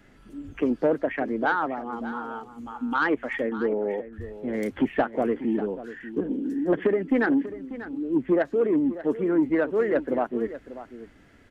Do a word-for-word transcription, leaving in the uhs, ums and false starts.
che in porta ci arrivava, ma, ma, ma mai facendo eh, chissà quale tiro. La Fiorentina i tiratori, un pochino di tiratori li ha trovati